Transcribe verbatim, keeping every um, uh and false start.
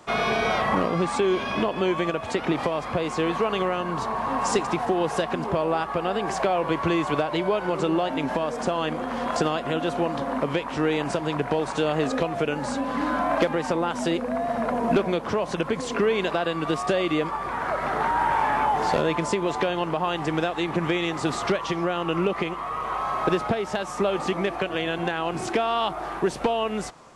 Well, Hsu not moving at a particularly fast pace here. He's running around sixty-four seconds per lap, and I think Sky will be pleased with that. He won't want a lightning fast time tonight. He'll just want a victory and something to bolster his confidence. Gebre Selassie looking across at a big screen at that end of the stadium, so they can see what's going on behind him without the inconvenience of stretching round and looking. But his pace has slowed significantly now, and Scar responds.